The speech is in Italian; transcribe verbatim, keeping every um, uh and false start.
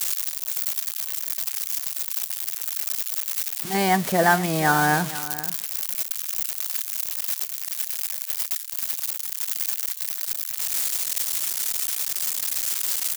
E anche la mia, eh.